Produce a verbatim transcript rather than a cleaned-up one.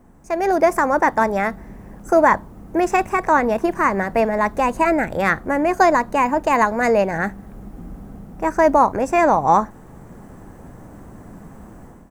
ฉันไม่รู้ด้วยซ้ำว่าแบบตอนเนี้ยคือแบบไม่ใช่แค่ตอนเนี้ยที่ผ่านมาเป็นมันรักแกแค่ไหนอ่ะมันไม่เคยรักแกเท่าแกรักมันเลยนะแกเคยบอกไม่ใช่หรอ